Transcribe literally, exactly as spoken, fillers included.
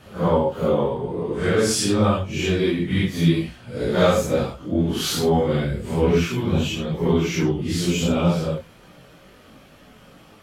kao, kao Veresila želi biti gazda u svome dvorištu, znači na području istočne Azije,